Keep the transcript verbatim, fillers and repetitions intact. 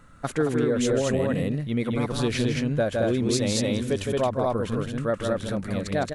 After, After we are sworn in, in, you make a proposition that William Hussein is fit for the proper person to represent the company as captain.